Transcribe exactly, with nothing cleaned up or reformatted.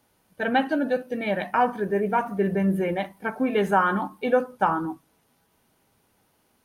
Permettono di ottenere altri derivati del benzene tra cui l'esano e l'ottano.